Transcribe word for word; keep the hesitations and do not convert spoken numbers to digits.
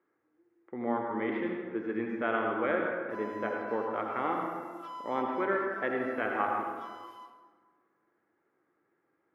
For more information, visit Instat on the web at instat sports dot com or on Twitter at instat hockey.